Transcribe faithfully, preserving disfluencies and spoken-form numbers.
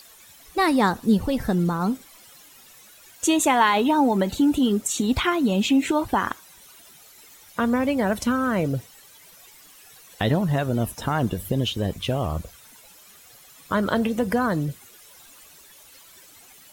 那样你会很忙。接下来让我们听听其他延伸说法。I'm running out of time. I don't have enough time to finish that job. I'm under the gun.